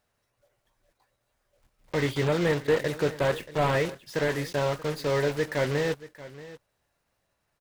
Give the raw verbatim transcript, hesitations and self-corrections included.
Originalmente, el cottage pie se realizaba con sobras de carne de cerdo.